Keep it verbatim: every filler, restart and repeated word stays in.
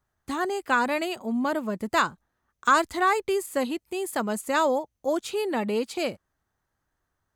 સ્પર્ધાને કારણે ઉંમર વધતાં આર્થરાઈટીસ સહિતની સમસ્યાઓ ઓછી નડે છે.